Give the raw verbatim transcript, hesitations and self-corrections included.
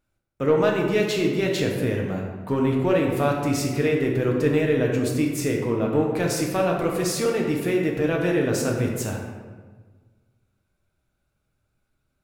Romani dieci e dieci afferma: con il cuore infatti si crede per ottenere la giustizia e con la bocca si fa la professione di fede per avere la salvezza.